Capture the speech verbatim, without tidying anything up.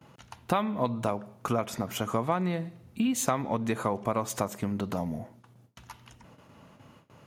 Tam oddał klacz na przechowanie i sam odjechał parostatkiem do domu.